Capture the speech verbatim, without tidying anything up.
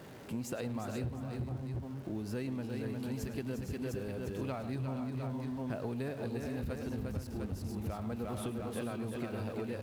الكنيسة قايمة عليهم، وزي ما الكنيسة كده بتقول عليهم هؤلاء الذين فتنوا المسكونة، في أعمال الرسل بتقول عليهم كده هؤلاء